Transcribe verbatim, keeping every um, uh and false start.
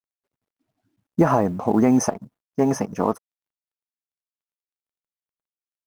一係唔好應承，應承咗